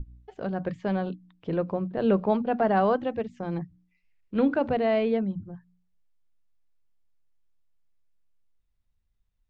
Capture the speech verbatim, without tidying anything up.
o la persona que lo compra, lo compra para otra persona, nunca para ella misma.